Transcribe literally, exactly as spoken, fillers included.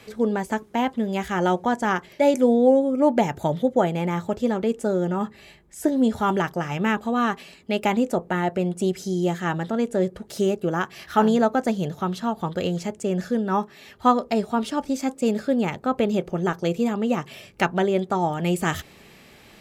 ทุนมาสักแป๊บนึงเนี่ยค่ะเราก็จะได้รู้รูปแบบของผู้ป่วยในอนาคตที่เราได้เจอเนาะซึ่งมีความหลากหลายมากเพราะว่าในการที่จบมาเป็น จี พี อะค่ะมันต้องได้เจอทุกเคสอยู่ละคราวนี้เราก็จะเห็นความชอบของตัวเองชัดเจนขึ้นเนาะพอไอความชอบที่ชัดเจนขึ้นเนี่ยก็เป็นเหตุผลหลักเลยที่ทำให้อยากกลับมาเรียนต่อในสาขา